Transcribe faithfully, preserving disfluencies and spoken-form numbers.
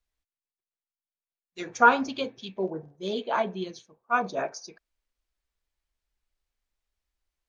They're trying to get people with vague ideas for projects to